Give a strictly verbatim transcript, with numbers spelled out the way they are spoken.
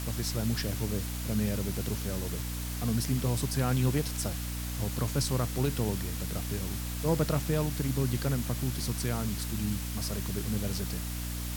proti svému šéfovi, premiérovi Petru Fialovi. Ano, myslím toho sociálního vědce, toho profesora politologie Petra Fialu. Toho Petra Fialu, který byl děkanem Fakulty sociálních studií Masarykovy univerzity.